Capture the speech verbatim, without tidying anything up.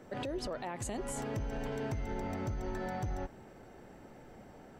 characters or accents.